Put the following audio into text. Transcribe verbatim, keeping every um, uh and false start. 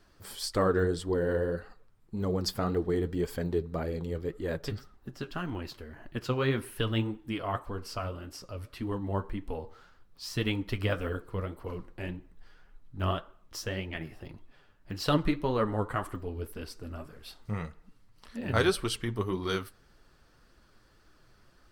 starters where no one's found a way to be offended by any of it yet. It's, it's a time waster. It's a way of filling the awkward silence of two or more people sitting together, quote unquote, and not saying anything. And some people are more comfortable with this than others. Hmm. I just wish people who live